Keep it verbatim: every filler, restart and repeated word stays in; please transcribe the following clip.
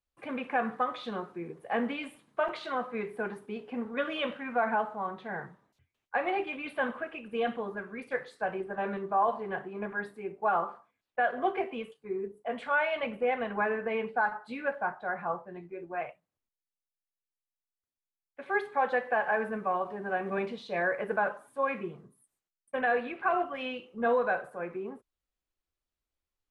can become functional foods. And these functional foods, so to speak, can really improve our health long term. I'm going to give you some quick examples of research studies that I'm involved in at the University of Guelph that look at these foods and try and examine whether they in fact do affect our health in a good way. The first project that I was involved in that I'm going to share is about soybeans. So now you probably know about soybeans.